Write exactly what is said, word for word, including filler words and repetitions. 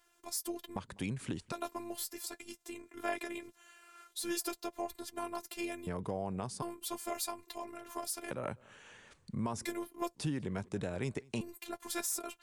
har stort makt och inflytande, att man måste försöka hitta in, vägar in. Så vi stöttar partners bland annat Kenya och Ghana som, som för samtal med religiösa ledare. Man ska nog vara tydlig med att det där är inte enkla processer.